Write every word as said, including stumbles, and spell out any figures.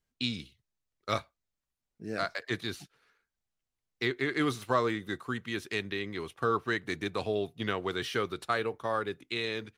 E. Uh, yeah. Uh, it just, it, it, it was probably the creepiest ending. It was perfect. They did the whole, you know, where they showed the title card at the end